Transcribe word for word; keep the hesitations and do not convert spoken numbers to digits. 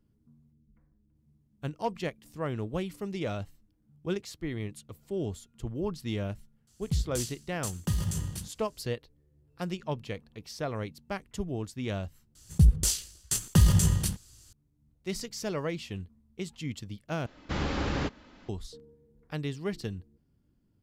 An object thrown away from the Earth will experience a force towards the Earth which slows it down, stops it, and the object accelerates back towards the Earth. This acceleration is due to the Earth's force and is written